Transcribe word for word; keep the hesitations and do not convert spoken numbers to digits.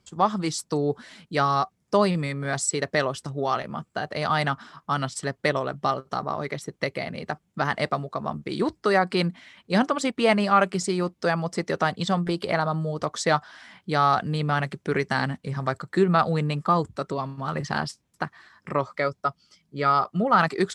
vahvistuu ja toimii myös siitä pelosta huolimatta, että ei aina anna sille pelolle valtaa, vaan oikeasti tekee niitä vähän epämukavampia juttujakin. Ihan tommosia pieniä arkisia juttuja, mutta sitten jotain isompiakin elämänmuutoksia, ja niin me ainakin pyritään ihan vaikka kylmäuinnin kautta tuomaan lisää sitä rohkeutta. Ja mulla ainakin yksi